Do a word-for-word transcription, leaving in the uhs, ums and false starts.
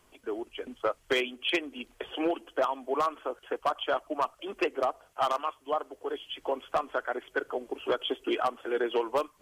de urgență. Pe incendii, pe smurt, pe ambulanță se face acum integrat. A rămas doar București și Constanța, care sper că în cursul acestui an să le rezolvăm.